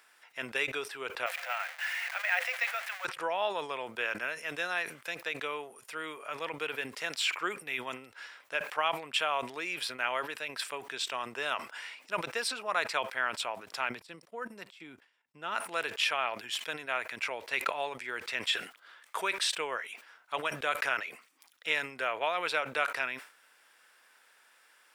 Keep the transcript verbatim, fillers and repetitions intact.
and they go through a tough time. I mean, I think they go through withdrawal a little bit, and then I think they go through a little bit of intense scrutiny when that problem child leaves and now everything's focused on them. You know, but this is what I tell parents all the time. It's important that you not let a child who's spinning out of control take all of your attention. Quick story. I went duck hunting, and uh, while I was out duck hunting,